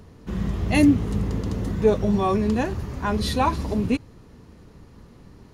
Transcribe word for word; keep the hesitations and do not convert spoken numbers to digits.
en de omwonenden aan de slag om dit